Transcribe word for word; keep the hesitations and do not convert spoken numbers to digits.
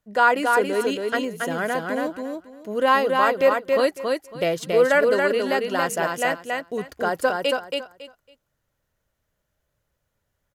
गाडी चलयली आनी जाणा तूं पुराय वाटेर खंयच डॅशबोर्डार दवरिल्ल्या ग्लासांतल्यान उदकाचो एक